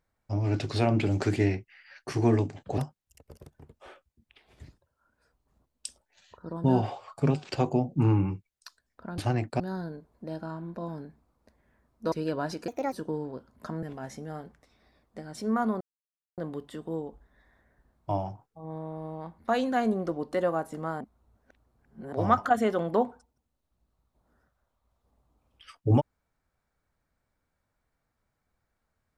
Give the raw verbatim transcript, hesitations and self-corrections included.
아무래도 그 사람들은 그게 그걸로 먹고. 그러면 뭐 그렇다고 음 사니까. 그러면 내가 한번 너 되게 맛있게 끓여주고 감는 마시면 내가 십만 원은 못 주고 어, 어 파인다이닝도 못 데려가지만 음, 어, 오마카세 정도? 오마